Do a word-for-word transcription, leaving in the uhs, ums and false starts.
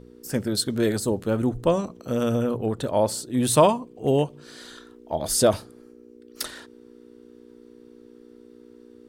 Så tenkte vi skulle bevege oss over på Europa, over til U S A og Asia.